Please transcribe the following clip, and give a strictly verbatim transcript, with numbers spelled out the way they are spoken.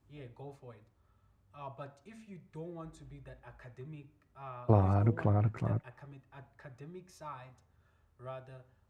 yeah, go for it. Uh, but if you don't want to be that academic, uh, if you Claro, don't want to claro, be that claro. academic academic side, rather